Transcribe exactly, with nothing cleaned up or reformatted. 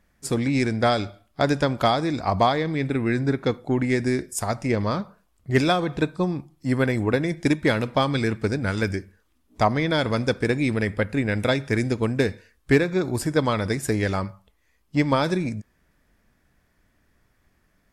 சொல்லியிருந்தால் அது தம் காதில் அபாயம் என்று விழுந்திருக்க கூடியது சாத்தியமா? எல்லாவற்றுக்கும் இவனை உடனே திருப்பி அனுப்பாமல் இருப்பது நல்லது. தமையனார் வந்த பிறகு இவனை பற்றி நன்றாய் தெரிந்து கொண்டு பிறகு உசிதமானதை செய்யலாம். இம்மாதிரி